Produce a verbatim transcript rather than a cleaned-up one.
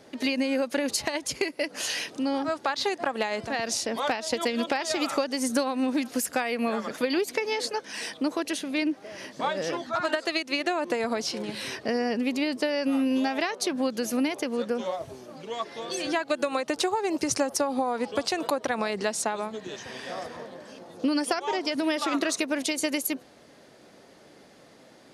Пліни його привчать. Ну, ви вперше відправляєте? Вперше, вперше. Це він вперше відходить з дому, відпускаємо. Хвилююсь, звісно, але хочу, щоб він... А будете відвідувати його чи ні? Відвідувати навряд чи буду, дзвонити буду. І як ви думаєте, чого він після цього відпочинку отримає для себе? Ну, насамперед, я думаю, що він трошки привчиться дисципліні.